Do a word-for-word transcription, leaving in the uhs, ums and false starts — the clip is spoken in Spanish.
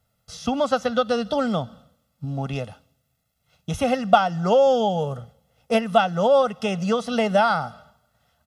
sumo sacerdote de turno muriera. Y ese es el valor, el valor que Dios le da